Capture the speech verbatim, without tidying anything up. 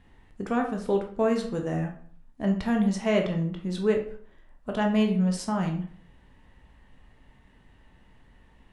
The driver thought boys were there, and turned his head and his whip, but I made him a sign.